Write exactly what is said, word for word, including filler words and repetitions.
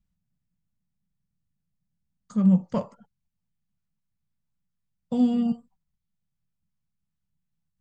como pop. Un,